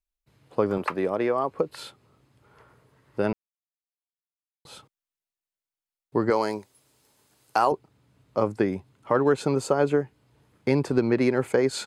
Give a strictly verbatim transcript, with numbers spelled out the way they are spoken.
Plug them to the audio outputs. Then we're going out of the hardware synthesizer into the MIDI interface